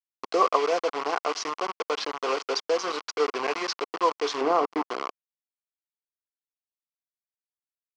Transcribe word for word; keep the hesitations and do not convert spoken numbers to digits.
l'autor haurà d'abonar el cinquanta per cent de les despeses extraordinàries que pugui ocasionar el titular.